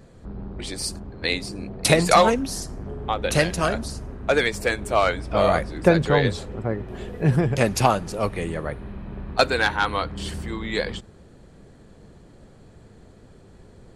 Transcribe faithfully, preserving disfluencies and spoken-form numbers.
which is amazing. Ten it's, times? Oh, I don't ten know, times? No. I think it's ten times. All right, ten tons. I think. Ten tons. Okay, yeah, right. I don't know how much fuel you actually.